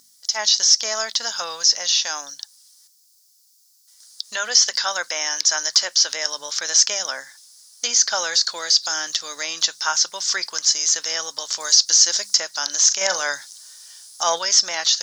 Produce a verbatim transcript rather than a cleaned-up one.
Attach the scaler to the hose as shown. Notice the color bands on the tips available for the scaler. These colors correspond to a range of possible frequencies available for a specific tip on the scaler. Always match the